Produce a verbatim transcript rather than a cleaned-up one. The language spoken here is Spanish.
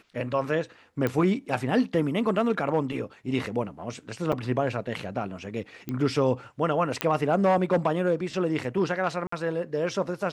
Entonces me fui y al final terminé encontrando el carbón, tío. Y dije, bueno, vamos, esta es la principal estrategia, tal, no sé qué. Incluso, bueno, bueno, es que vacilando a mi compañero de piso le dije, tú, saca las armas del, del Airsoft estas